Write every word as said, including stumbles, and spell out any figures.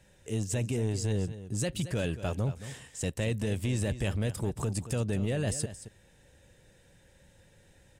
Zapicole, pardon. Cette aide vise à permettre aux producteurs de miel à se...